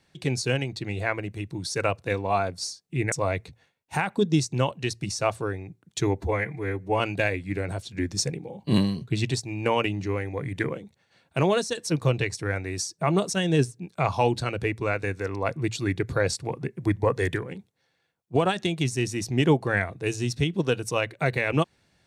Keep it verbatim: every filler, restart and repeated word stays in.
concerning to me how many people set up their lives in it's like, how could this not just be suffering to a point where one day you don't have to do this anymore because mm. you're just not enjoying what you're doing? And I want to set some context around this. I'm not saying there's a whole ton of people out there that are like literally depressed what they, with what they're doing. What I think is there's this middle ground. There's these people that it's like, okay, I'm not